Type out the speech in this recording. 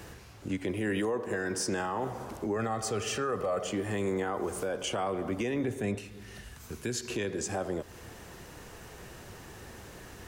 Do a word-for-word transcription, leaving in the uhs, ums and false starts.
You can hear your parents now. We're not so sure about you hanging out with that child. We're beginning to think that this kid is having a